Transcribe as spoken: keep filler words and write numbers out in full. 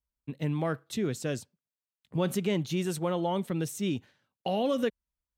In Mark two, it says, once again, Jesus went along from the sea. All of the